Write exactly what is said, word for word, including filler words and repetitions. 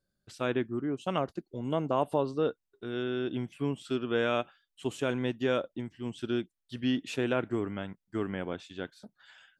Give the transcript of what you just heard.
vesaire görüyorsan artık ondan daha fazla e, influencer veya sosyal medya influencer'ı gibi şeyler görmen görmeye başlayacaksın.